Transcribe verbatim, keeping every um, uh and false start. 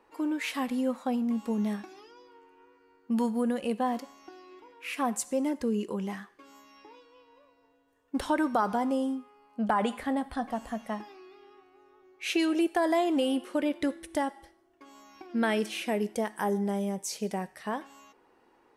কোনো শাড়িও হয়নি বোনা, বুবুনও এবার সাজবে না দই ওলা। ধরো বাবা নেই, বাড়িখানা ফাঁকা ফাঁকা, শিউলি তলায় নেই ভরে টুপটাপ, মায়ের শাড়িটা আলনায় আছে রাখা।